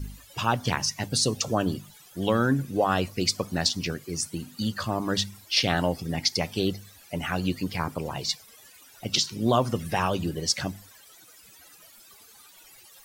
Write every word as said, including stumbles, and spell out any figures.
Podcast, episode twenty, learn why Facebook Messenger is the e-commerce channel for the next decade and how you can capitalize. I just love the value that has come